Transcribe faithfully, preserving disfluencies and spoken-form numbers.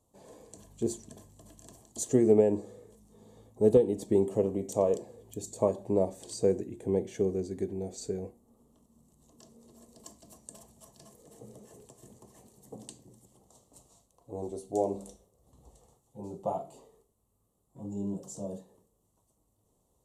just screw them in. And they don't need to be incredibly tight, just tight enough so that you can make sure there's a good enough seal. And then just one in the back on the inlet side.